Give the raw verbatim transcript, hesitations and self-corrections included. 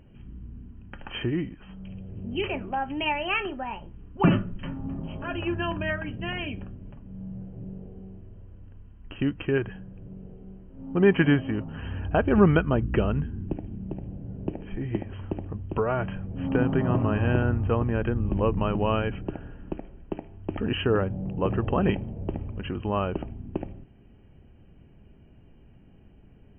Jeez. You didn't love Mary anyway. Wait! How do you know Mary's name? Cute kid. Let me introduce you. Have you ever met my gun? Jeez. A brat. Stamping on my hand, telling me I didn't love my wife. Pretty sure I loved her plenty when she was alive.